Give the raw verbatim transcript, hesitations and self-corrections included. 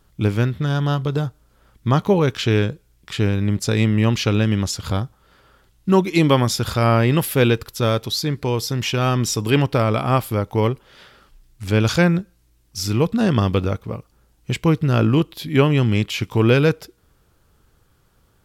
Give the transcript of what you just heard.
לבין תנאי המעבדה. מה קורה כש, כשנמצאים יום שלם עם מסכה? נוגעים במסכה, היא נופלת קצת, עושים פה, עושים שם, מסדרים אותה על האף והכל, ולכן זה לא תנאי מעבדה כבר. יש פה התנהלות יומיומית שכוללת